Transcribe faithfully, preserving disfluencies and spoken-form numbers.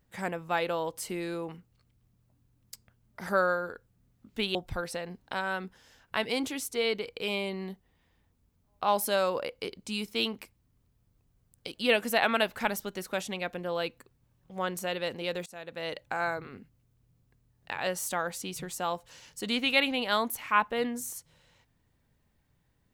kind of vital to her being a person. Um, I'm interested in also, do you think, you know, because I'm going to kind of split this questioning up into like one side of it and the other side of it, um, as Star sees herself. So do you think anything else happens